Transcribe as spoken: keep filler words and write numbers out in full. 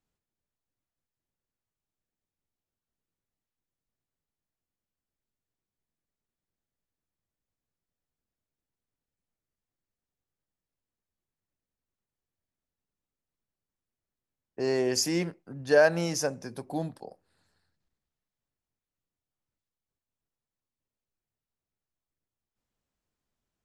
Eh, sí, Giannis Antetokounmpo.